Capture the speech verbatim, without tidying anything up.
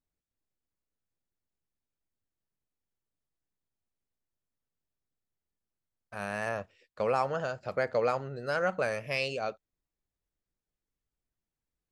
À, cầu lông á hả? Thật ra cầu lông thì nó rất là hay ở